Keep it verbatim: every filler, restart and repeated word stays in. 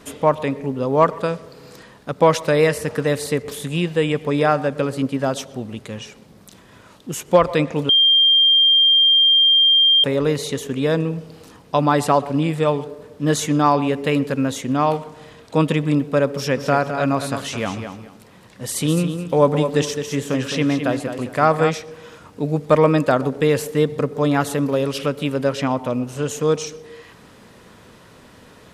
Sporting Clube da Horta, aposta essa que deve ser prosseguida e apoiada pelas entidades públicas. O Sporting Clube da Horta eleice açoriano ao mais alto nível, nacional e até internacional, contribuindo para projetar a nossa região. Assim, ao abrigo das disposições regimentais aplicáveis, o Grupo Parlamentar do P S D propõe à Assembleia Legislativa da Região Autónoma dos Açores